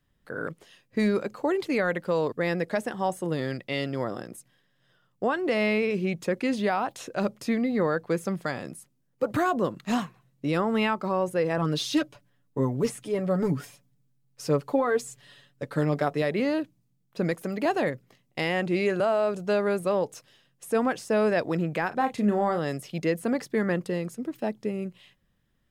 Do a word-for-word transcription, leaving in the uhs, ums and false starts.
who, according to the article, ran the Crescent Hall Saloon in New Orleans. One day, he took his yacht up to New York with some friends. But problem, the only alcohols they had on the ship were whiskey and vermouth. So, of course, the colonel got the idea to mix them together, and he loved the result. So much so that when he got back to New Orleans, he did some experimenting, some perfecting,